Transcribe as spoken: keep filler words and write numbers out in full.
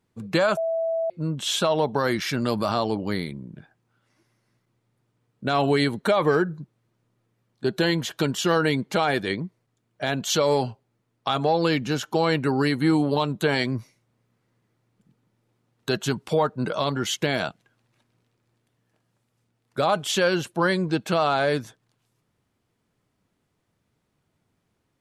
death and celebration of Halloween. Now, we've covered the things concerning tithing, and so I'm only just going to review one thing that's important to understand. God says, bring the tithe